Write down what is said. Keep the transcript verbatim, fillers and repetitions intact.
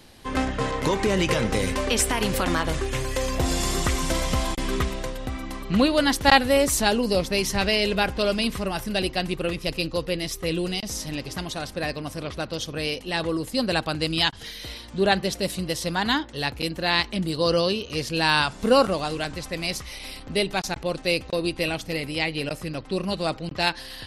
COPE Alicante. Estar informado. Muy buenas tardes, saludos de Isabel Bartolomé, información de Alicante y provincia aquí en COPE en este lunes, en el que estamos a la espera de conocer los datos sobre la evolución de la pandemia durante este fin de semana. La que entra en vigor hoy es la prórroga durante este mes del pasaporte COVID en la hostelería y el ocio nocturno. Todo apunta